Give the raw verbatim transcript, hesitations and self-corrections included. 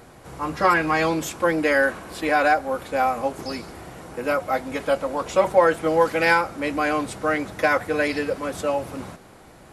I'm trying my own spring there, see how that works out. Hopefully that I can get that to work. So far it's been working out. Made my own springs, calculated it myself, and